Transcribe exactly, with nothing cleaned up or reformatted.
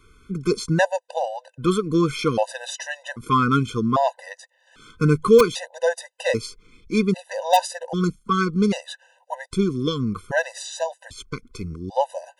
that's never pulled, doesn't go short in a stringent financial market, and a courtship without a kiss, even if it lasted only five minutes, would be too long for any self-respecting lover.